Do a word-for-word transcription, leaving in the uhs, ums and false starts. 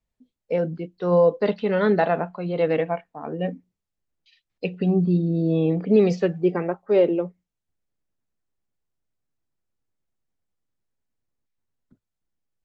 e ho detto perché non andare a raccogliere vere farfalle? E quindi, quindi mi sto dedicando a quello.